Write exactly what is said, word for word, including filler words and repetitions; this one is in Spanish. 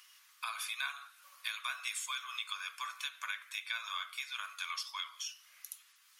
Al final, el bandy fue el único deporte practicado aquí durante los Juegos.